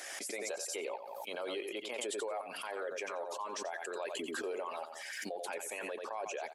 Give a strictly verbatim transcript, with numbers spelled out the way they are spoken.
these things at scale. You know, you, you can't just go out and hire a general contractor like you could on a multifamily project.